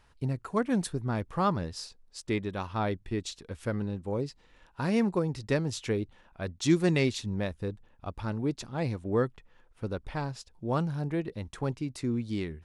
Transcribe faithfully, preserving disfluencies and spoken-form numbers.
"In accordance with my promise," stated a high-pitched, effeminate voice, "I am going to demonstrate a juvenation method upon which I have worked for the past one hundred twenty-two years.